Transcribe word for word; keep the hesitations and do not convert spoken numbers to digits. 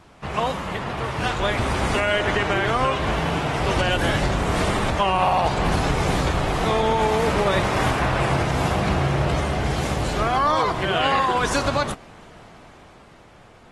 Oh, hit the throat that way. Sorry to get back. Oh, still bad there. Oh. Oh, boy. Oh, oh, it's just a bunch of...